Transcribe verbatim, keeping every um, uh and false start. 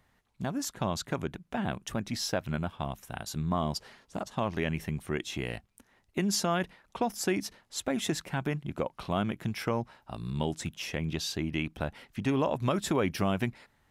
Now, this car's covered about twenty-seven and a half thousand miles, so that's hardly anything for its year. Inside, cloth seats, spacious cabin, you've got climate control, a multi-changer C D player. If you do a lot of motorway driving,